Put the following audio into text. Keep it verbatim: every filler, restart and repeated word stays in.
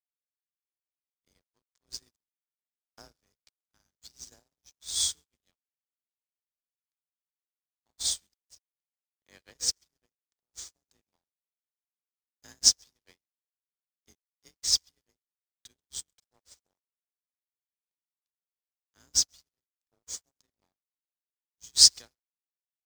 et reposez-vous avec un visage souriant. Ensuite, respirez profondément. Inspirez et expirez deux ou trois fois. Inspirez profondément jusqu'à